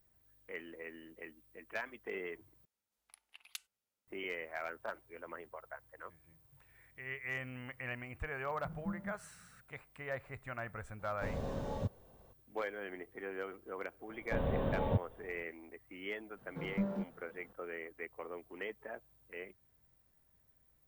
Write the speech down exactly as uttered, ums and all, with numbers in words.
el, el, el, el trámite sigue avanzando, que es lo más importante, ¿no? Sí, sí. Eh, en, en el Ministerio de Obras Públicas, ¿qué, qué gestión hay presentada ahí? Bueno, en el Ministerio de Obras Públicas estamos eh, decidiendo también un proyecto de, de cordón cuneta, eh,